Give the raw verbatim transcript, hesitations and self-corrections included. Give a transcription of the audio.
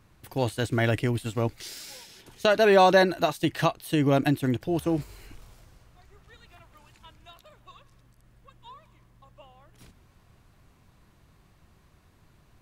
of course, there's melee kills as well. So there we are then. That's the cut to um, entering the portal. Are you really gonna ruin another hood? What are you, a bard?